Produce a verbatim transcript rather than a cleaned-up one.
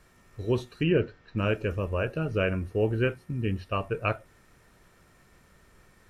Frustriert knallt der Verwalter seinem Vorgesetzten den Stapel Akten